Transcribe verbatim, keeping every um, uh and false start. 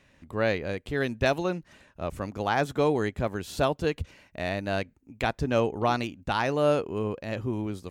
Great. Uh, Kieran Devlin uh, from Glasgow, where he covers Celtic, and uh, got to know Ronnie Deila, who, who is the